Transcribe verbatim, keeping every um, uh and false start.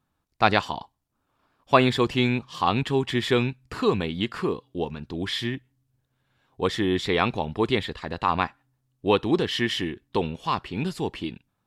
大家好，欢迎收听杭州之声特每一刻我们读诗。我是沈阳广播电视台的大麦，我读的诗是董华平的作品《